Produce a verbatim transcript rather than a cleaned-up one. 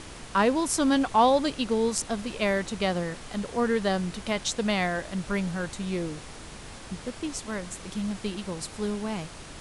I will summon all the eagles of the air together, and order them to catch the mare and bring her to you." And with these words the king of the eagles flew away.